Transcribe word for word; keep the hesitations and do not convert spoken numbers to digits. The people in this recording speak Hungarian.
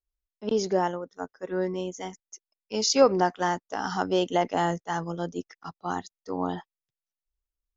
Vizsgálódva körülnézett, és jobbnak látta, ha végleg eltávolodik a parttól.